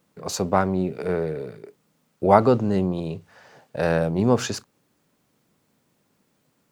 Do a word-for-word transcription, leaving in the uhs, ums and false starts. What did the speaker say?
osobami łagodnymi, mimo wszystko